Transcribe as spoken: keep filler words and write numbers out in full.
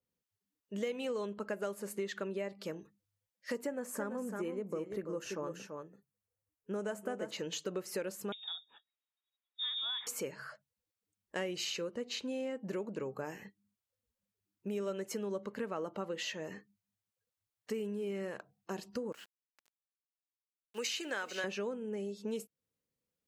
Для Милы он показался слишком ярким, хотя на самом, на самом деле был приглушен. приглушен. Но достаточен, Но чтобы все рассмотреть всех. А еще точнее, друг друга. Мила натянула покрывало повыше. «Ты не Артур?» Мужчина обнаженный, не